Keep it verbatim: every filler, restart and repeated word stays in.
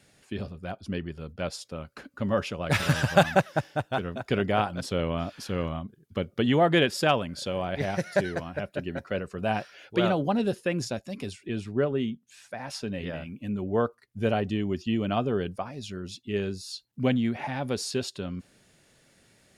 feel that that was maybe the best uh, c- commercial I could have, um, could have, could have gotten. So, uh, so, um, but, but you are good at selling. So I have to, I have to give you credit for that. But, well, you know, one of the things I think is, is really fascinating yeah. in the work that I do with you and other advisors is when you have a system